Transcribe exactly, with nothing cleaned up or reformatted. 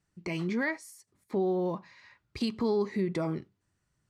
dangerous for people who don't